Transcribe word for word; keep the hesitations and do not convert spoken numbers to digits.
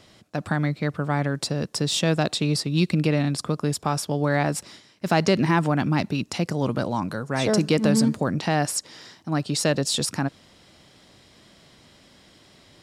that primary care provider to to show that to you so you can get in as quickly as possible. Whereas if I didn't have one, it might be take a little bit longer, right, sure. to get those mm-hmm. important tests. And like you said, it's just kind of